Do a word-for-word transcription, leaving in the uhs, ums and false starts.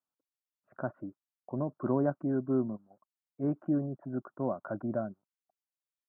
しかし、このプロ野球ブームも永久に続くとは限らん